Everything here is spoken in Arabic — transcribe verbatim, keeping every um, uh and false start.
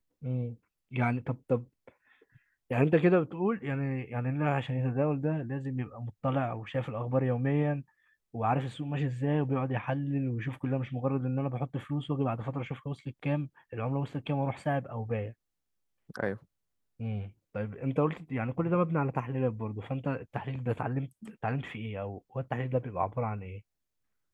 مم. يعني طب طب يعني انت كده بتقول يعني يعني اللاعب عشان يتداول ده لازم يبقى مطلع وشايف الاخبار يوميا، وعارف السوق ماشي ازاي، وبيقعد يحلل ويشوف كلها، مش مجرد ان انا بحط فلوس واجي بعد فتره اشوفها وصلت كام، العمله وصلت كام، واروح ساعب او بايع. ايوه. امم طيب انت قلت يعني كل ده مبني على تحليلات برضه، فانت التحليل ده اتعلمت اتعلمت فيه ايه، او هو التحليل ده بيبقى عباره عن ايه؟